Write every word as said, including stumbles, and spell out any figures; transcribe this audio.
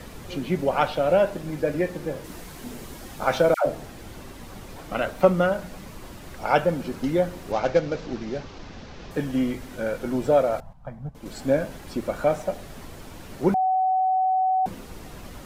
باش نجيبوا عشرات الميداليات الذهبيه، عشرات. معناها فما عدم جديه وعدم مسؤوليه اللي الوزاره قيمته سنه بصفه خاصه،